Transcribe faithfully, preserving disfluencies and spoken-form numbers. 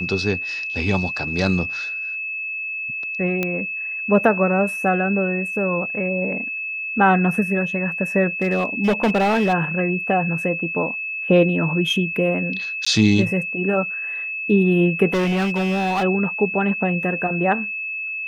entonces las íbamos cambiando. Sí. ¿Vos te acordás, hablando de eso? Eh, va, no sé si lo llegaste a hacer, pero vos comprabas las revistas, no sé, tipo Genios, Villiquen, de Sí, ese estilo, y que te venían como algunos cupones para intercambiar.